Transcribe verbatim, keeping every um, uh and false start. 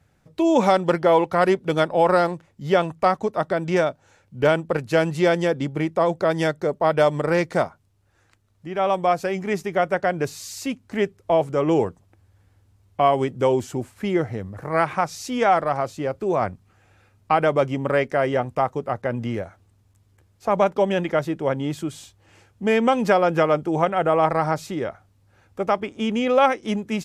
Tuhan bergaul karib dengan orang yang takut akan Dia, dan perjanjiannya diberitahukannya kepada mereka. Di dalam bahasa Inggris dikatakan the secret of the Lord are with those who fear Him. Rahasia-rahasia Tuhan ada bagi mereka yang takut akan Dia. Sahabat kaum yang dikasihi Tuhan Yesus, memang jalan-jalan Tuhan adalah rahasia. Tetapi inilah inti